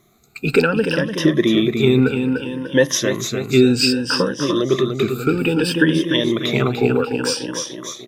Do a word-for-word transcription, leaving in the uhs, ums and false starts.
Economic, Economic activity, activity in, in, in medicine is, is currently limited to food industry and mechanical works.